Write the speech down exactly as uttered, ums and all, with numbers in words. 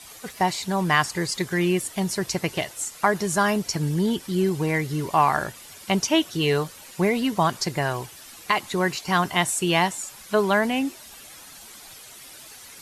Professional master's degrees and certificates are designed to meet you where you are and take you where you want to go. At Georgetown S C S, the learning